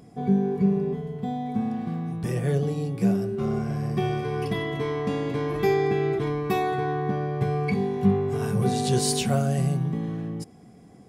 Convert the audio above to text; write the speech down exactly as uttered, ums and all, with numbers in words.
barely got by. I was just trying